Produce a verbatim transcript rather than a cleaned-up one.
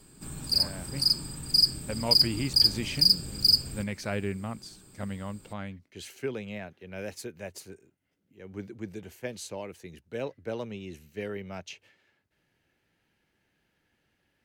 I think that might be his position the next eighteen months, coming on, playing. Because filling out, you know, that's it. That's it. You know, with with the defence side of things, Bell, Bellamy is very much